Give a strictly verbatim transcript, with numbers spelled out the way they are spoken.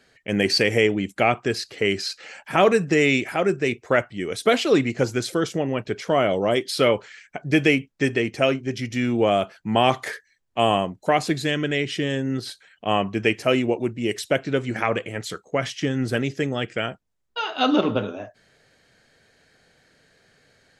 and they say, hey, we've got this case. How did they how did they prep you? Especially because this first one went to trial, right? So did they did they tell you, did you do uh, mock um, cross-examinations? Um, did they tell you what would be expected of you, how to answer questions, anything like that? A little bit of that.